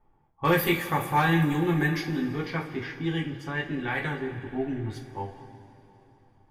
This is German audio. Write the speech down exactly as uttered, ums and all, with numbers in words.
Häufig verfallen junge Menschen in wirtschaftlich schwierigen Zeiten leider dem Drogenmissbrauch.